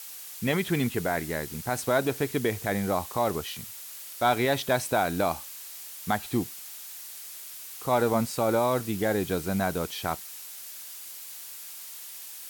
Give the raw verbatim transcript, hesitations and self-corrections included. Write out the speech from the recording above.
نمیتونیم که برگردیم، پس باید به فکر بهترین راهکار باشیم. بقیهش دست الله. مکتوب. کاروان سالار دیگر اجازه نداد شب